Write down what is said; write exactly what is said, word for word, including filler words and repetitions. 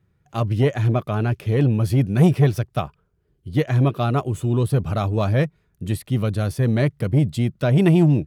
اب یہ احمقانہ کھیل مزید نہیں کھیل سکتا۔ یہ احمقانہ اصولوں سے بھرا ہوا ہے جس کی وجہ سے میں کبھی جیتتا ہی نہیں ہوں۔